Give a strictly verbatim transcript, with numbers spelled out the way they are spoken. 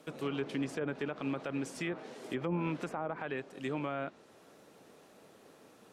والتونسية انطلاقا من مطار مسير يضم تسعة رحلات اللي هما